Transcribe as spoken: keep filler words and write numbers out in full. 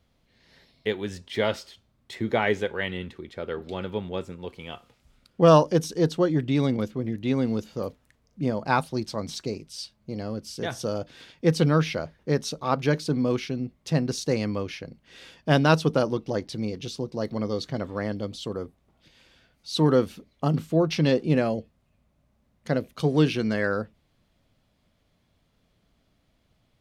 It was just two guys that ran into each other. One of them wasn't looking up. Well, it's it's what you're dealing with when you're dealing with, uh, you know, athletes on skates. You know, it's it's yeah. uh, it's inertia. It's objects in motion tend to stay in motion, and that's what that looked like to me. It just looked like one of those kind of random sort of, sort of unfortunate, you know, kind of collision there.